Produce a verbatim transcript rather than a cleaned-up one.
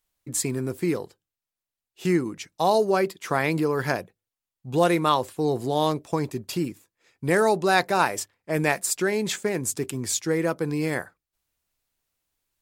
he'd seen in the field. Huge, all-white, triangular head, bloody mouth full of long, pointed teeth, narrow black eyes, and that strange fin sticking straight up in the air.